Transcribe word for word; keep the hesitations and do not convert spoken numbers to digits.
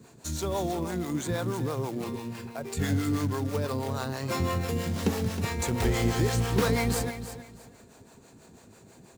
So who's ever rode a tube or wet a line? To me this place is